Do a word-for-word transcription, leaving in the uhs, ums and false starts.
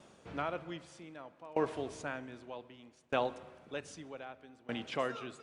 Now that we've seen how powerful Sam is while being stealth, let's see what happens when he charges